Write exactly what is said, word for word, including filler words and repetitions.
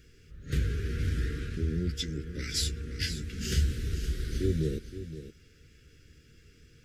Um último passo juntos. Rumo, rumo.